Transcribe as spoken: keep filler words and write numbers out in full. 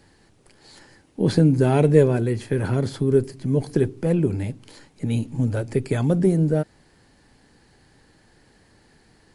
उस इंतजार के हवाले फिर हर सूरत मुख्तलिफ पहलू ने, यानी हुंदा ते क़यामत दी इंतजार